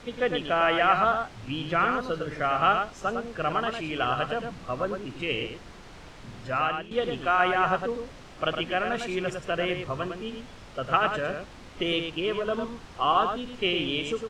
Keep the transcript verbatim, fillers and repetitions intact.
निकायाः बीजाणुसदृशाः संक्रमणशीलाः च भवन्ति चेत् जालीयनिकायाः तु प्रतिकरणशीलस्तरे भवन्ति तथा च ते केवलम् आतिथेयेषु